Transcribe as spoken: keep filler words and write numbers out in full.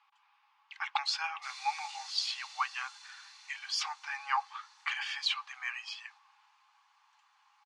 Elle concerne la Montmorency royale et le Saint-Aignan greffé sur des merisiers.